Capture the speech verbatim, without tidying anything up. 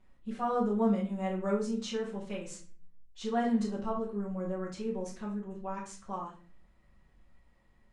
He followed the woman, who had a rosy, cheerful face. She led him to the public room where there were tables covered with waxed cloth.